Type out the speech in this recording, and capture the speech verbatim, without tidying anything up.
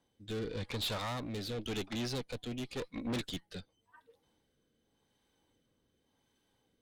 de Kenchara, maison de l'Église catholique melkite.